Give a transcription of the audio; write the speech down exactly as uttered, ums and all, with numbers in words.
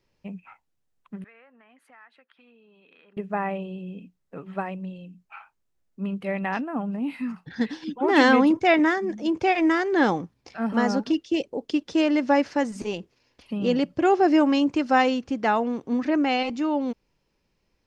ver, né? Você acha que ele vai, vai me, me internar? Não, né? Morro de Não, medo. internar, internar não. Mas o Aham, que que, o que que ele vai fazer? Ele sim. provavelmente vai te dar um, um remédio,